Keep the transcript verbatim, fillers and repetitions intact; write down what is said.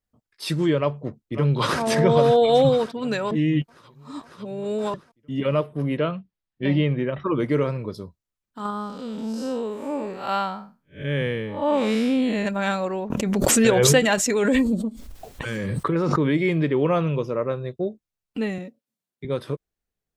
지구연합국 이런 거 같은 거 오, 좋네요. 이, 오. 이 연합국이랑 외계인들이랑 네. 서로 외교를 하는 거죠. 아, 아. 예. 네. 방향으로 이렇게 뭐 굳이 네. 없애냐 지구를. 네. 그래서 그 외계인들이 원하는 것을 알아내고, 네. 그러니까 저